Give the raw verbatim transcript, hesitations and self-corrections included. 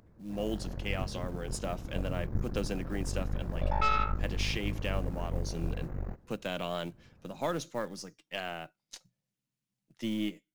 molds of chaos armor and stuff, and then I put those into green stuff and like had to shave down the models and, and put that on. But the hardest part was like uh, the